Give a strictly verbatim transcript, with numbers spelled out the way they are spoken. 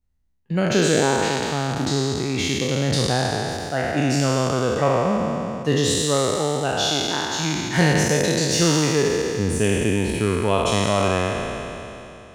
not just um, to deal with the issue, but the mental health. Like, it's no longer the problem. They just throw all that shit at you and expect you to deal with it. The same thing is true of blockchain auditing.